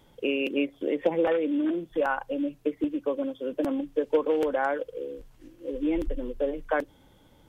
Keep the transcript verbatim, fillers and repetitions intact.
Eh, es, esa es la denuncia en específico que nosotros tenemos que corroborar, eh, bien, tenemos que descartar